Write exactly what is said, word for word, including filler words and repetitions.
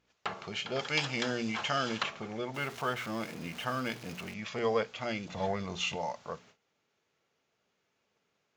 push it up in here and you turn it. You put a little bit of pressure on it and you turn it until you feel that tang fall into the slot right